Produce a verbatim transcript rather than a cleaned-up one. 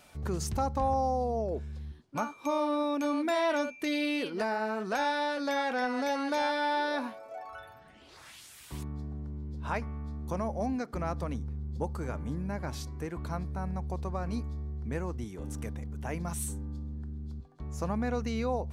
スタート。魔法のメロディー、ララララララ。はい、この音楽の後に僕がみんなが知ってる簡単な言葉にメロディーをつけて歌います。そのメロディーを